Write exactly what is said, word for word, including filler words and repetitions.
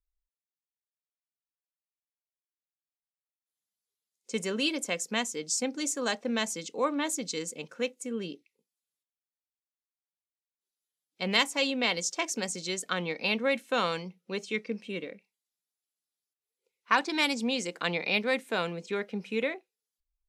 To delete a text message, simply select the message or messages and click Delete. And that's how you manage text messages on your Android phone with your computer. How to manage music on your Android phone with your computer?